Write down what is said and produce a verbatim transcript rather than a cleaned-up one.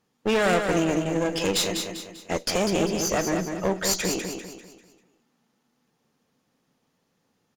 We are opening a new location at ten eighty-seven Oak Street.